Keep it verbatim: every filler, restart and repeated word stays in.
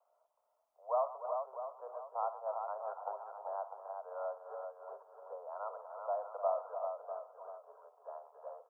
Welcome, welcome, welcome to the podcast. I'm your host, Matt, and uh, just with today, and I'm excited about this. This is today.